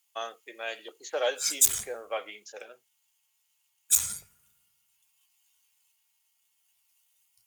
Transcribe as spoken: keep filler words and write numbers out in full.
Anche meglio. Chi sarà il team che va a vincere?